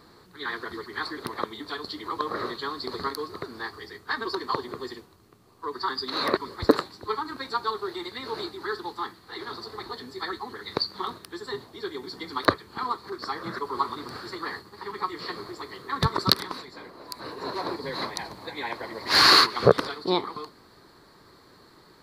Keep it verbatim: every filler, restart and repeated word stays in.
I mean, I have Gravity Rush Remastered, the more commonly used titles, Chibi Robo, and Challenge, Xenoblade Chronicles, nothing that crazy. I have Metal Slug Anthology for the PlayStation for over time, so you know I'm going to price this. But if I'm going to pay top dollar for a game, it may as well be the rarest of all time. Hey, who knows, let's look at my collection and see if I already own rare games. Well, this is it. These are the elusive games in my collection. I have a lot of Desire games that go for a lot of money, but this ain't rare. I own a copy of Shenmue, please like me. I own a copy of Sonic Jam, please Saturday. This is probably the rarest game I have. I mean, I have Gravity Rush Remastered, the more commonly used titles, Chibi Robo.